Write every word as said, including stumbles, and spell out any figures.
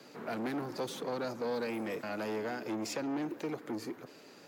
al menos dos horas, dos horas y media. A la llegada, inicialmente los principios